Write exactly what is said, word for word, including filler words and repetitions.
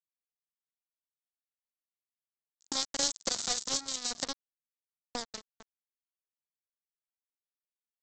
смотреть прохождение игры